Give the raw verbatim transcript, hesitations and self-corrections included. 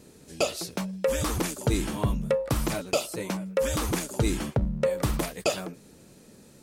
Listen, we on, gotta say, we everybody come.